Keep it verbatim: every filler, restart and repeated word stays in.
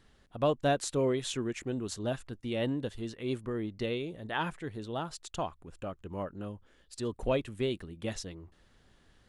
About that story, Sir Richmond was left at the end of his Avebury day, and after his last talk with Doctor Martineau, still quite vaguely guessing.